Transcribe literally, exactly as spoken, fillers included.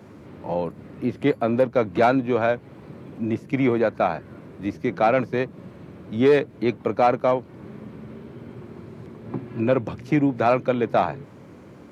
और इसके अंदर का ज्ञान जो है निष्क्रिय हो जाता है, जिसके कारण से ये एक प्रकार का नरभक्षी रूप धारण कर लेता है।